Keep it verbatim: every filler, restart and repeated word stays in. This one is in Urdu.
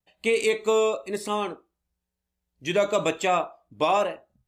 کہ ایک انسان جدا کا بچہ باہر ہے